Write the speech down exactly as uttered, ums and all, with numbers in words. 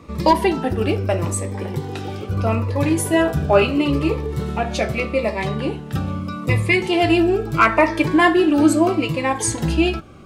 Perfect bhature बना सकते हैं। तो हम थोड़ी सा ऑयल लेंगे और चकले पे लगाएंगे। मैं फिर कह रही हूँ, आटा कितना भी लूज हो लेकिन आप सूखे